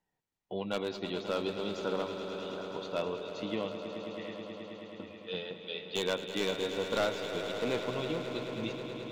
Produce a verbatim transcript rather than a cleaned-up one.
Una vez que yo estaba viendo Instagram, acostado en el sillón, eh, me llega, llega desde atrás y ve mi teléfono y yo, pues, listo.